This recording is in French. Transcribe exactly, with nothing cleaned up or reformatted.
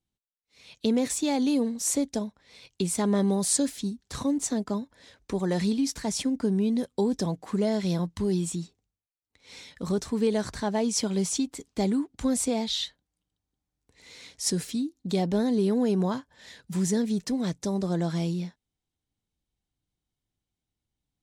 Et merci à Léon, sept ans, et sa maman Sophie, trente-cinq ans, pour leur illustration commune haute en couleurs et en poésie. Retrouvez leur travail sur le site talou point c h. Sophie, Gabin, Léon et moi vous invitons à tendre l'oreille.